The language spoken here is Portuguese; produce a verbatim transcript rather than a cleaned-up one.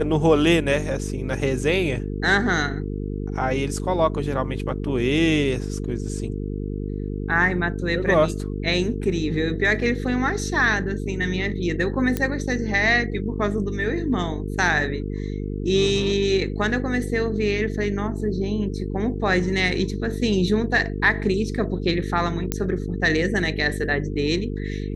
no rolê, né? Assim, na resenha. Aham. Aí eles colocam geralmente Matuê, essas coisas assim. Ai, Matuê Eu pra gosto. mim é incrível. O pior é que ele foi um achado, assim, na minha vida. Eu comecei a gostar de rap por causa do meu irmão, sabe? Uhum. E quando eu comecei a ouvir ele, eu falei, nossa, gente, como pode, né? E, tipo assim, junta a crítica, porque ele fala muito sobre Fortaleza, né? Que é a cidade dele.